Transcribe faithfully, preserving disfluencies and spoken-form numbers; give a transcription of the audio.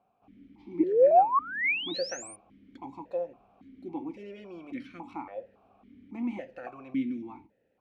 มีทุกเรื่องมันจะสั่งเอาข้าวกล้องกูบอกว่าที่นี่ไม่มีมีแต่ข้าวขาวแม่งไม่แหกตาดูในเมนูอ่ะ